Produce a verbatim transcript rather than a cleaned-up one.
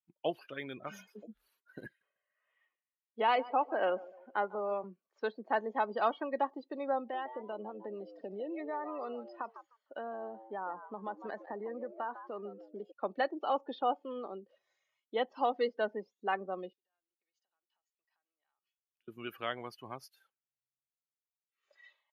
aufsteigenden Ast? Ja, ich hoffe es. Also zwischenzeitlich habe ich auch schon gedacht, ich bin über dem Berg und dann bin ich trainieren gegangen und habe es äh, ja, nochmal zum Eskalieren gebracht und mich komplett ins Ausgeschossen und jetzt hoffe ich, dass ich langsam mich Dürfen wir fragen, was du hast?